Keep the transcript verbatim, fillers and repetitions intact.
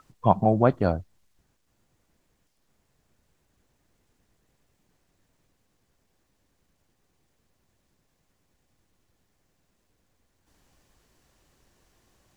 ngọt ngon quá trời.